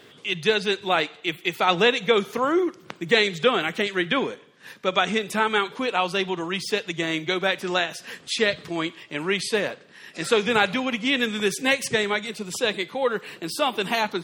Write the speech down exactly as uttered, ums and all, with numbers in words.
it doesn't like, if, if I let it go through, the game's done. I can't redo it. But by hitting timeout quit, I was able to reset the game, go back to the last checkpoint and reset. And so then I do it again. And then this next game, I get to the second quarter and something happens